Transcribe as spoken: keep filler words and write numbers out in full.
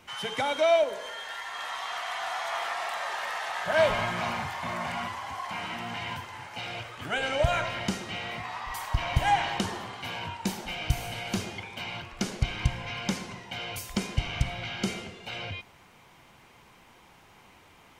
Chicago! Hey! Ready to rock? Yeah!